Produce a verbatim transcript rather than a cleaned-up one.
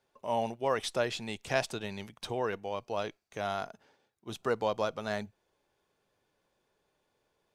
on Warwick Station near Casterton in Victoria by a bloke, uh, was bred by a bloke by the name